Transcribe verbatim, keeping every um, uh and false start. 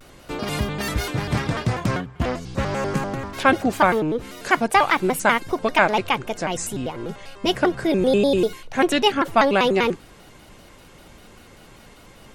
ท่านผู้ฟังข้าพเจ้าอัดมาสารผู้ประกาศรายการกระจายเสียงในค่ำคืนนี้ท่านจะได้รับฟังรายงาน